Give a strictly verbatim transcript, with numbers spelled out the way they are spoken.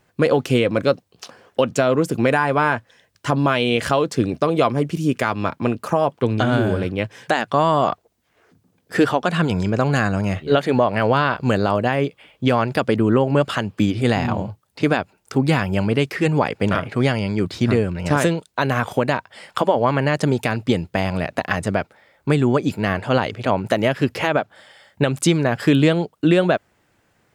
ไม่โอเคมันก็อดจะรู้สึกไม่ได้ว่าทำไมเขาถึงต้องยอมให้พิธีกรรมอ่ะมันครอบตรงนี้อยู่อะไรเงี้ยแต่ก็คือเขาก็ทำอย่างนี้มาต้องนานแล้วไงเราถึงบอกไงว่าเหมือนเราได้ย้อนกลับไปดูโลกเมื่อพันปีที่แล้วที่แบบทุกอย่างยังไม่ได้เคลื่อนไหวไปไหนทุกอย่างยังอยู่ที่เดิมอะไรเงี้ยซึ่งอนาคตอ่ะเขาบอกว่ามันน่าจะมีการเปลี่ยนแปลงแหละแต่อาจจะแบบไม่รู้ว่าอีกนานเท่าไหร่พี่ทอมแต่เนี้ยคือแค่แบบน้ำจิ้มนะคือเรื่องเรื่องแบบ